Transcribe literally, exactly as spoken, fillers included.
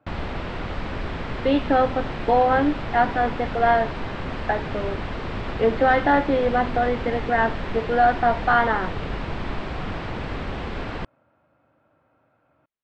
Vito was born as Nicola Spatto in Toronto to Macedonian immigrants Nicholas and Vanna.